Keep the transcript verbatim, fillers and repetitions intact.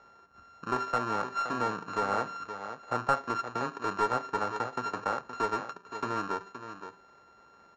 L'espagnol Simón Gerrans remporte le sprint et devance le vainqueur précédent, Thierry Chineido.